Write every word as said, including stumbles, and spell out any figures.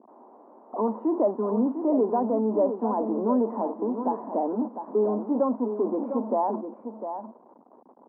Ensuite, elles ont listé les organisations à but non lucratif par thème et ont identifié des critères